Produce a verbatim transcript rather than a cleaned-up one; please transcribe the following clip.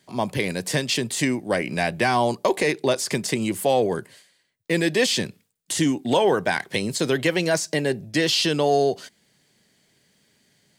I'm paying attention to, writing that down. Okay, let's continue forward. In addition to lower back pain, so they're giving us an additional